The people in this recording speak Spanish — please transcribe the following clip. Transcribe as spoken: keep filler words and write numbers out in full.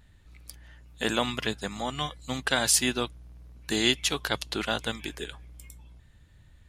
El hombre de mono nunca ha sido de hecho capturado en vídeo.